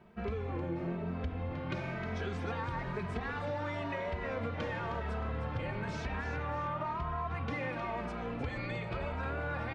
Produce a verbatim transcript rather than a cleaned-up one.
blue, just like the tower we never built, in the shadow of all the guilt, when the